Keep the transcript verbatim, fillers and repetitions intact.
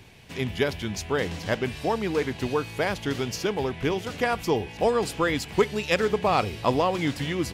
Ingestion sprays have been formulated to work faster than similar pills or capsules. Oral sprays quickly enter the body, allowing you to use